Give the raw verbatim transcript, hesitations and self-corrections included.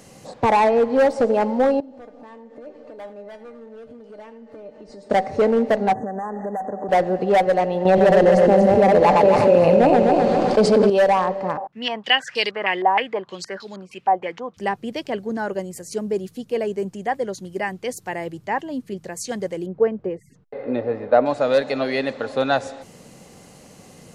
Para ello sería muy importante que la Unidad de Niñez Migrante y Sustracción Internacional de la Procuraduría de la Niñez y Adolescencia de la P G M estuviera acá. Mientras, Gerber Alay, del Consejo Municipal de Ayutla, pide que alguna organización verifique la identidad de los migrantes para evitar la infiltración de delincuentes. Necesitamos saber que no vienen personas